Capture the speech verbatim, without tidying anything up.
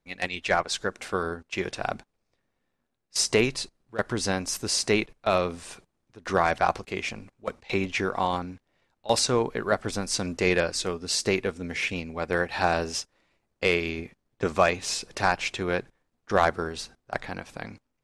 in any JavaScript for Geotab. State represents the state of the Drive application, what page you're on. Also, it represents some data, so the state of the machine, whether it has a device attached to it, drivers, that kind of thing.